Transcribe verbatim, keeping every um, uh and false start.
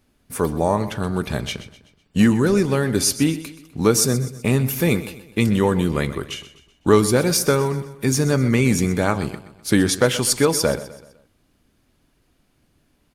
for long-term retention. You really learn to speak, listen, and think in your new language. Rosetta Stone is an amazing value, so your special skill set